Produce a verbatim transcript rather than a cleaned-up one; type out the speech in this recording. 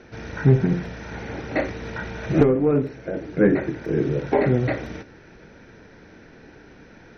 So it was. That's basically the. Yeah.